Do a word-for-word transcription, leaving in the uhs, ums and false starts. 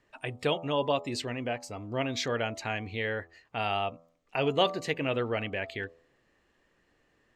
I don't know about these running backs. I'm running short on time here. Uh, I would love to take another running back here.